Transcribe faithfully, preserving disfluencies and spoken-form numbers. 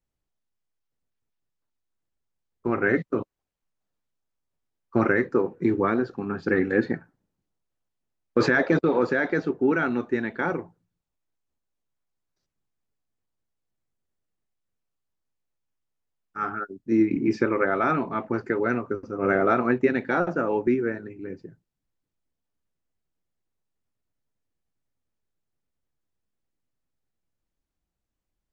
Correcto, correcto. Igual es con nuestra iglesia. O sea que su, o sea que su cura no tiene carro. Ajá, y, y se lo regalaron. Ah, pues qué bueno que se lo regalaron. ¿Él tiene casa o vive en la iglesia?